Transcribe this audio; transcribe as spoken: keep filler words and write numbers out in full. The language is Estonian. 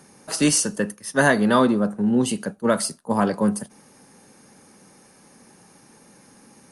Tahaks lihtsalt, et kes vähegi naudivad mu muusikat, tuleksid kohale kontsertile.